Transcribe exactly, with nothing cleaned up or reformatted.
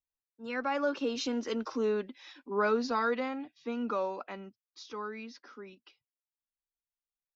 Nearby locations include Rossarden, Fingal and Storys Creek.